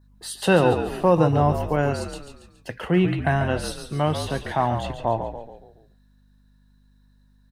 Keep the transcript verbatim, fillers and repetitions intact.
Still further northwest, the creek enters Mercer County Park.